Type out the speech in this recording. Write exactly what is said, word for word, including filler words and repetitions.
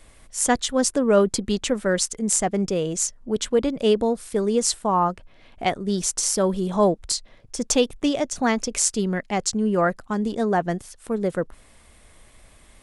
Such was the road to be traversed in seven days, which would enable Phileas Fogg, at least so he hoped, to take the Atlantic steamer at New York on the eleventh for Liverpool.